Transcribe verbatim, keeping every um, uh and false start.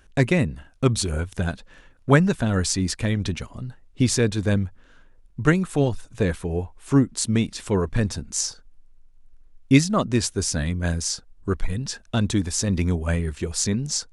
Again, observe that, when the Pharisees came to John, he said to them, "Bring forth, therefore, fruits meet for repentance. Is not this the same as, Repent unto the sending away of your sins?"